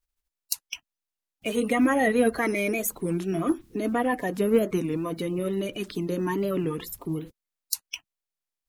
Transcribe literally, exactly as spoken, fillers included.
E higa mar ariyo kane en e skundno, ne Baraka Jowi odhi limo jonyuolne e kinde mane olor skul.